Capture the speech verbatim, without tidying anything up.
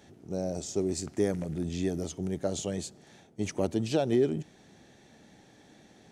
né, sobre esse tema do Dia das Comunicações, vinte e quatro de janeiro.